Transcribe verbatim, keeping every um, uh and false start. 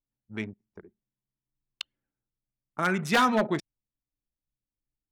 ventitré. Analizziamo questo